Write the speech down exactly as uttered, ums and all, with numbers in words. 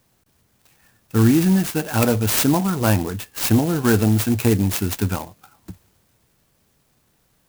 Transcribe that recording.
The reason is that out of a similar language, similar rhythms and cadences develop.